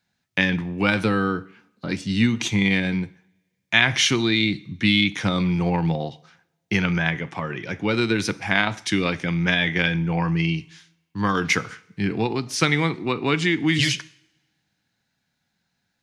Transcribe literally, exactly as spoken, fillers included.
and whether like you can actually become normal in a MAGA party, like whether there's a path to like a MAGA and normie merger. What would Sonny? What what would you we? You,